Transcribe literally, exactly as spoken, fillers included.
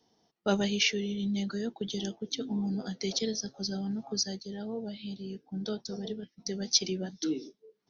babahishurira intego yo kugera ku cyo umuntu atekereza kuzaba no kuzageraho bahereye ku ndoto bari bafite bakiri bato